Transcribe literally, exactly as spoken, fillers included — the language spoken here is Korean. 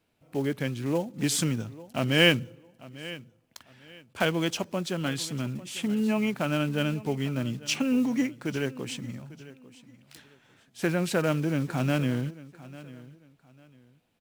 보게 된 줄로 믿습니다. 아멘. 팔복의 첫 번째 말씀은 심령이 가난한 자는 복이 있나니 천국이 그들의 것이며, 세상 사람들은 가난을